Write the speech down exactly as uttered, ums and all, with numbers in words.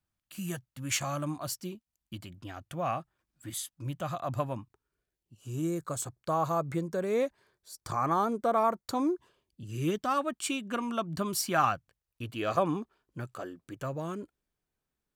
कियत् विशालम् अस्ति इति ज्ञात्वा विस्मितः अभवम्। एकसप्ताहाभ्यन्तरे स्थानान्तरार्थं एतावत् शीघ्रं लब्धं स्यात् इति अहं न कल्पितवान्।